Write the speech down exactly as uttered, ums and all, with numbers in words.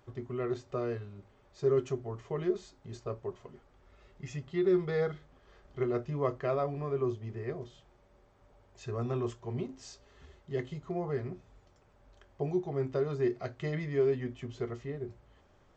En particular está el cero ocho Portfolios y está Portfolio. Y si quieren ver relativo a cada uno de los videos, se van a los commits y aquí, como ven, pongo comentarios de a qué video de YouTube se refieren.